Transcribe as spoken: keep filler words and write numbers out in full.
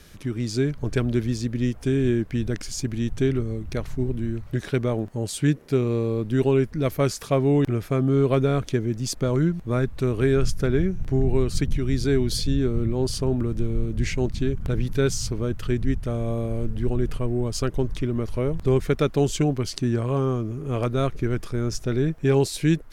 sécurisé en termes de visibilité et puis d'accessibilité, le carrefour du, du Cré-Baron. Ensuite, euh, durant les, la phase travaux, le fameux radar qui avait disparu va être réinstallé pour sécuriser aussi euh, l'ensemble de, du chantier. La vitesse va être réduite à, durant les travaux à cinquante kilomètres heure. Donc faites attention parce qu'il y aura un, un radar qui va être réinstallé. Et ensuite,